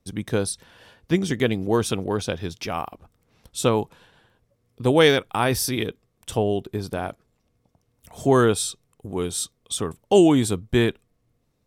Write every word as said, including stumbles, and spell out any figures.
is because things are getting worse and worse at his job. So the way that I see it told is that Horace was sort of always a bit